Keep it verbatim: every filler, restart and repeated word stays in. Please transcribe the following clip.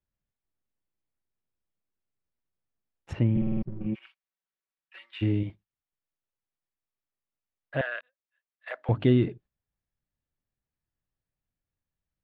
Sim, entendi. É, é porque